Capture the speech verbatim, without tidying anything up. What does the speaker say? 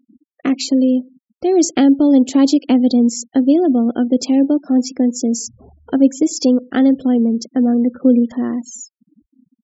Actually, there is ample and tragic evidence available of the terrible consequences of existing unemployment among the coolie class.